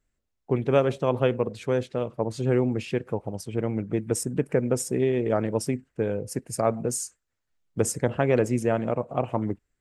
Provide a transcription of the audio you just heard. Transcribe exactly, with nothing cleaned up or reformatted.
كنت بقى بشتغل هايبرد شويه، اشتغل خمستاشر يوم من الشركه و15 يوم من البيت. بس البيت كان بس ايه يعني بسيط، آه، ست ساعات بس. بس كان حاجه لذيذه يعني، أر- ارحم